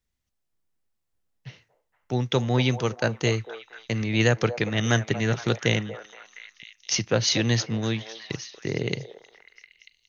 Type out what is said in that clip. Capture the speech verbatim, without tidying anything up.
punto muy importante en mi vida porque me han mantenido a flote en situaciones muy, este,